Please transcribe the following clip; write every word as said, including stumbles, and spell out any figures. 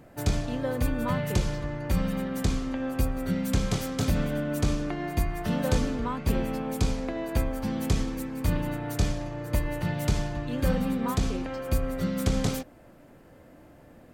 E-learning market. E-learning market. E-learning market.